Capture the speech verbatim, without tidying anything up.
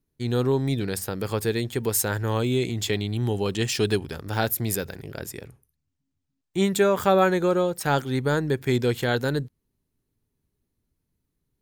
اینا رو میدونستم به خاطر اینکه با صحنه‌های این چنینی مواجه شده بودم و حدس میزدن این قضیه رو. اینجا خبرنگارا تقریباً به پیدا کردن